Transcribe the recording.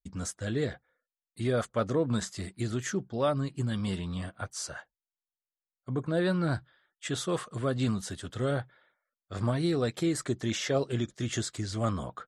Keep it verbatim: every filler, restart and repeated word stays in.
на столе, я в подробности изучу планы и намерения отца. Обыкновенно часов в одиннадцать утра в моей лакейской трещал электрический звонок,